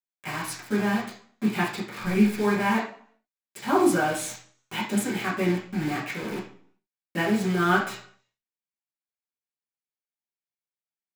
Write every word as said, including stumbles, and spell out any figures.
ask for that. We have to pray for that. Tells us that doesn't happen naturally. That is not